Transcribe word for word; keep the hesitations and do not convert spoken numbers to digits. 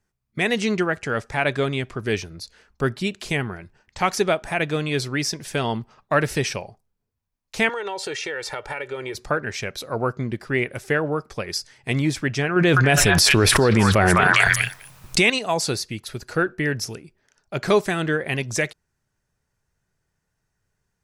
Managing Director of Patagonia Provisions, Birgit Cameron, talks about Patagonia's recent film, Artificial. Cameron also shares how Patagonia's partnerships are working to create a fair workplace and use regenerative methods to restore the environment. Danny also speaks with Kurt Beardsley, a co-founder and executive